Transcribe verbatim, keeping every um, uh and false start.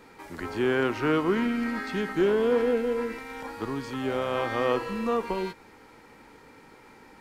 Где же вы теперь, друзья однополчане?